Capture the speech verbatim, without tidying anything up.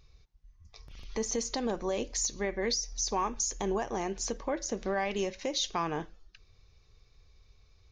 The system of lakes, rivers, swamps, and wetlands supports a variety of fish fauna.